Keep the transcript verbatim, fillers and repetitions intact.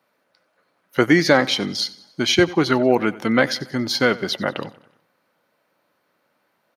For these actions, the ship was awarded the Mexican Service Medal.